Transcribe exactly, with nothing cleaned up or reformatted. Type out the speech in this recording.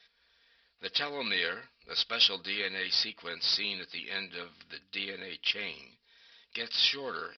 The telomere, the special D N A sequence seen at the end of the D N A chain, gets shorter